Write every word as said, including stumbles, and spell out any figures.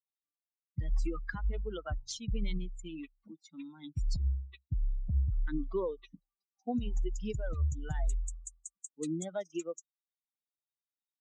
that you are capable of achieving anything you put your mind to. And God, whom is the giver of life, will never give up